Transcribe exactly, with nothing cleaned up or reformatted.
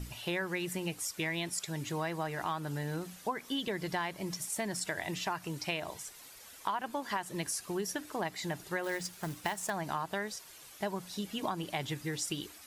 hair-raising experience to enjoy while you're on the move, or eager to dive into sinister and shocking tales, Audible has an exclusive collection of thrillers from best-selling authors that will keep you on the edge of your seat.